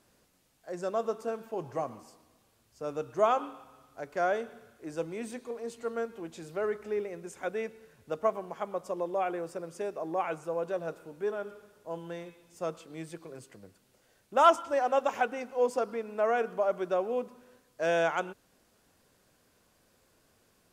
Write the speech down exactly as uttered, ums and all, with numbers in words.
is another term for drums. So the drum, okay, is a musical instrument which is very clearly in this hadith. The Prophet Muhammad sallallahu alayhi wa sallam said, Allah Azza wa Jal had forbidden on me such musical instrument. Lastly, another hadith also been narrated by Abu Dawood. Uh,